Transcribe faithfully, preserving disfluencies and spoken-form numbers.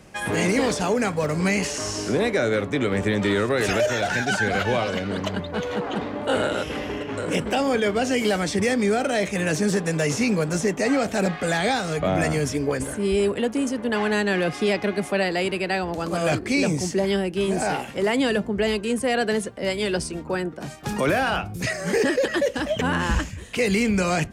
Venimos a una por mes. Tenía que advertirlo el Ministerio del Interior para que el resto de la gente se resguarde, ¿no? Estamos, lo que pasa es que la mayoría de mi barra es generación setenta y cinco, entonces este año va a estar plagado de cumpleaños de cincuenta. Sí, el otro día hiciste una buena analogía, creo que fuera del aire, que era como cuando los, los cumpleaños de quince. Ah. El año de los cumpleaños de quince, ahora tenés el año de los cincuenta. ¡Hola! ¡Qué lindo va a estar!